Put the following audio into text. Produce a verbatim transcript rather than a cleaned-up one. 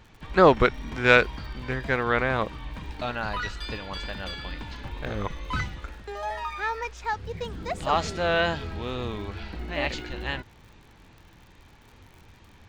No, but that they're gonna run out. Oh no, I just didn't want to spend another point. Oh. How much help you think this will be? Pasta, whoa. I actually can.